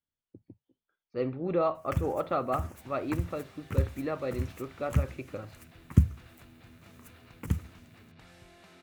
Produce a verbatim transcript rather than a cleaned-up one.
Sein Bruder Otto Otterbach war ebenfalls Fußballspieler bei den Stuttgarter Kickers.